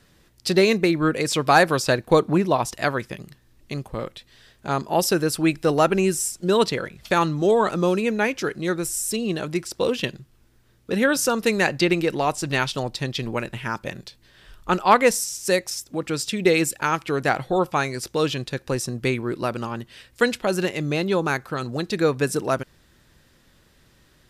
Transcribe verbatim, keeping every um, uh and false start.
Today in Beirut, a survivor said, quote, "We lost everything," end quote. Um, also this week, the Lebanese military found more ammonium nitrate near the scene of the explosion. But here's something that didn't get lots of national attention when it happened. On August sixth, which was two days after that horrifying explosion took place in Beirut, Lebanon, French President Emmanuel Macron went to go visit Lebanon.